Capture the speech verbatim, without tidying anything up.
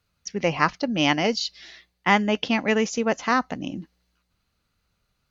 they have to manage, and they can't really see what's happening.